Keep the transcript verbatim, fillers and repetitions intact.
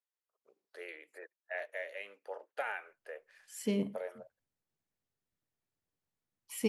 Devi, de- è, è- è importante Sì, prendere. sì.